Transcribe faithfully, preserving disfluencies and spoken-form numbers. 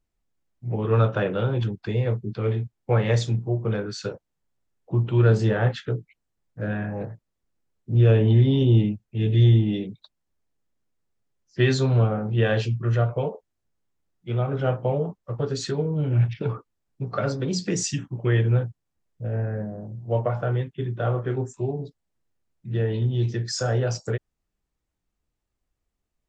morou na Tailândia um tempo, então ele conhece um pouco, né, dessa cultura asiática. E aí ele fez uma viagem para o Japão, e lá no Japão aconteceu um, um caso bem específico com ele, né? O apartamento que ele estava pegou fogo, e aí ele teve que sair às pressas.